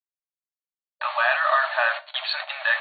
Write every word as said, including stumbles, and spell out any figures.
The latter archive keeps an index